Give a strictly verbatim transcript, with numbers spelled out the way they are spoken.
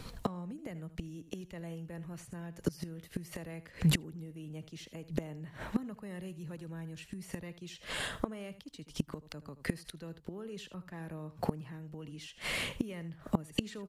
A mindennapi ételeinkben használt zöld fűszerek, gyógynövények is egyben. Vannak olyan régi hagyományos fűszerek is, amelyek kicsit kikoptak a köztudatból, és akár a konyhánkból is. Ilyen az izsok,